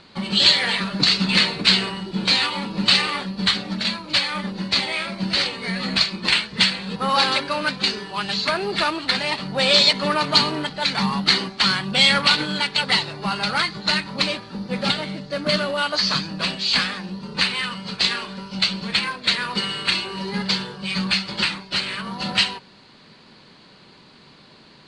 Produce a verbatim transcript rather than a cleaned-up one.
What you gonna do when the sun comes with it? Where you gonna run like a log? Fine bear run like a rabbit while I right back with it. You gotta hit the river while the sun don't shine. Down, down, down, down, down, down, down.